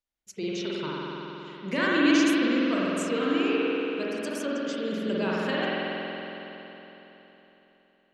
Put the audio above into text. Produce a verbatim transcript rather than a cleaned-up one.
מצביעים שלך. גם אם יש הסכמים קואליציוניים, ואתה צריך לעשות את זה בשביל מפלגה אחרת,